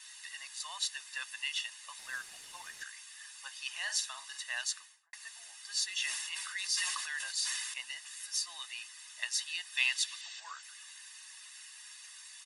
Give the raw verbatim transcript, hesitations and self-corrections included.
an exhaustive definition of lyrical poetry, but he has found the task of practical decision increase in clearness and in facility as he advanced with the work.